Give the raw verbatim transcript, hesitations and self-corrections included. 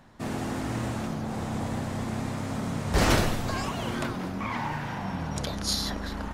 That sucks.